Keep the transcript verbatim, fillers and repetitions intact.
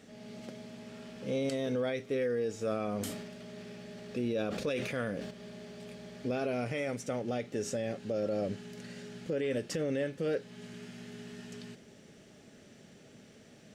And right there is um, the uh, plate current. A lot of hams don't like this amp, but um, put in a tune input.